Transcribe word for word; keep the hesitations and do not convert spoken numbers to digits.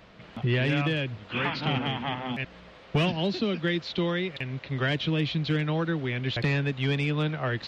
Yeah, yeah. You did. Great story. Well, also a great story, and congratulations are in order. We understand that you and Elin are